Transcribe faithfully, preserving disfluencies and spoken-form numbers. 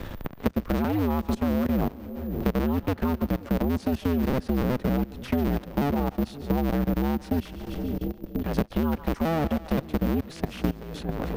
If the presiding officer or real, he will not be competent for all session addresses or to elect the chairman to hold office somewhere in that session, as it cannot control or dictate to the next session of the Assembly.